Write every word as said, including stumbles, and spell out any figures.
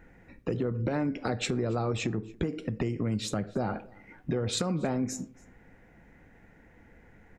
that your bank actually allows you to pick a date range like that. There are some banks